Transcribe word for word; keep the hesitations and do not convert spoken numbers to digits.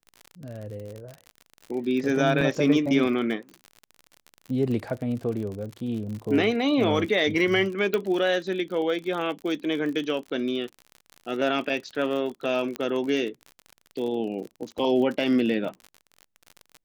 अरे भाई वो बीस हजार ऐसे नहीं दिए उन्होंने, ये लिखा कहीं थोड़ी होगा कि उनको नहीं नहीं और क्या एग्रीमेंट में तो पूरा ऐसे लिखा हुआ है कि हाँ आपको इतने घंटे जॉब करनी है, अगर आप एक्स्ट्रा काम करोगे तो उसका ओवर टाइम मिलेगा।